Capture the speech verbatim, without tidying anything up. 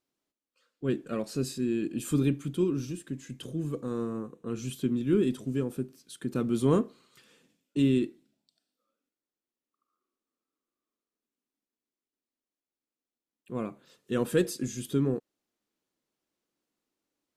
Oui, alors ça c'est. Il faudrait plutôt juste que tu trouves un, un juste milieu et trouver en fait ce que tu as besoin. Et voilà. Et en fait, justement,